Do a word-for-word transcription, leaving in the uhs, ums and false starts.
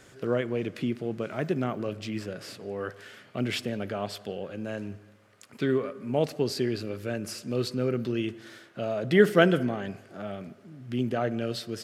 the right way to people, but I did not love Jesus or understand the gospel. And then through multiple series of events, most notably uh, a dear friend of mine um, being diagnosed with